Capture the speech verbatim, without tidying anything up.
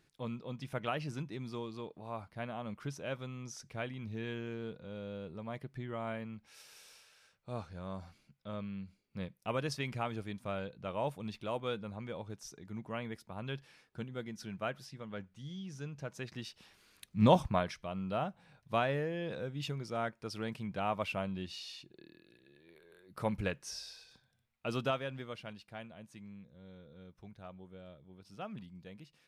Und, und die Vergleiche sind eben so, so boah, keine Ahnung, Chris Evans, Kylene Hill, äh, LaMichael Pirine, ach ja, ähm, nee. Aber deswegen kam ich auf jeden Fall darauf und ich glaube, dann haben wir auch jetzt genug Running Backs behandelt, können übergehen zu den Wide Receivers, weil die sind tatsächlich noch mal spannender, weil, äh, wie schon gesagt, das Ranking da wahrscheinlich äh, komplett... Also da werden wir wahrscheinlich keinen einzigen äh, Punkt haben, wo wir, wo wir zusammenliegen, denke ich.